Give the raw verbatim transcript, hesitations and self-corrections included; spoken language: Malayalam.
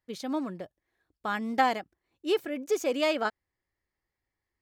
വിഷമമുണ്ട്. പണ്ടാരം! ഈ ഫ്രിഡ്ജ് ശരിയായി വ